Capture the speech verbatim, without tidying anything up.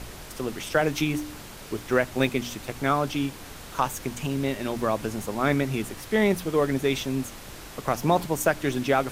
delivery strategies with direct linkage to technology, cost containment, and overall business alignment. He has experience with organizations across multiple sectors and geographies